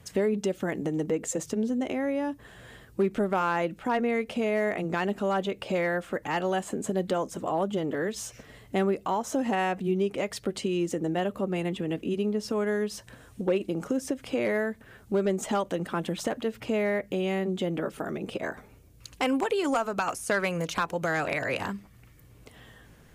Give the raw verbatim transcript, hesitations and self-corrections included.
It's very different than the big systems in the area. We provide primary care and gynecologic care for adolescents and adults of all genders. And we also have unique expertise in the medical management of eating disorders, weight-inclusive care, women's health and contraceptive care, and gender-affirming care. And what do you love about serving the Chapel Borough area?